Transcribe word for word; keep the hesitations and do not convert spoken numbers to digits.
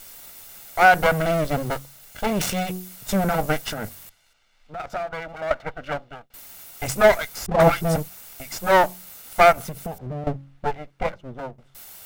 I had them losing, but clean sheet, two nil victory. That's how they would like to get the job done. It's not exciting, it's not fancy football, but it gets results.